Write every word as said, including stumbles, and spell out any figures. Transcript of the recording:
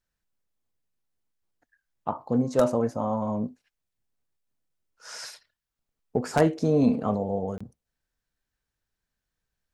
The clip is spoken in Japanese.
あ、こんにちは、沙織さん。僕最近、あの、